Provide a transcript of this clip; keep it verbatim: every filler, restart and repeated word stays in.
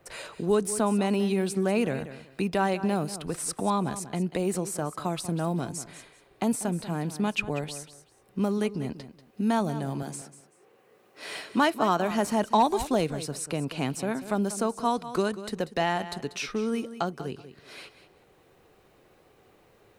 would so many years later be diagnosed with squamous and basal cell carcinomas, and sometimes much worse, malignant melanomas. My father has had all the flavors of skin cancer, from the so-called good to the bad to the truly ugly.